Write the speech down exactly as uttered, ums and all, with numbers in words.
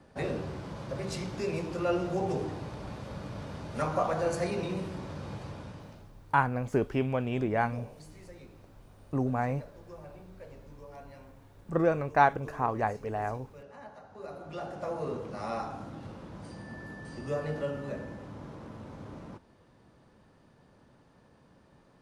Ada. Tapi cerita ni terlalu bodoh. Nampak macam saya ni. อ่านหนังสือพิมพ์วันนี้หรือยังรู้ไหมเรื่องนั้นกลายเป็นข่าวใหญ่ไปแล้ว